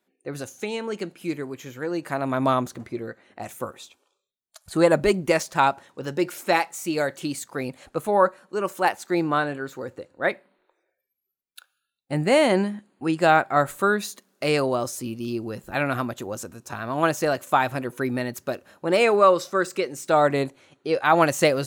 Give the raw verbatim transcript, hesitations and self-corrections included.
There was a family computer, which was really kind of my mom's computer at first. So we had a big desktop with a big fat C R T screen before little flat screen monitors were a thing, right? And then we got our first A O L C D with, I don't know how much it was at the time. I want to say like five hundred free minutes, but when A O L was first getting started, it, I want to say it was